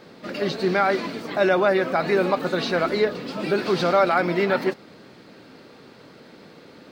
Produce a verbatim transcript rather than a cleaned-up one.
اجتماعي ألا وهي تعديل المقدرة الشرائية للأجراء العاملين في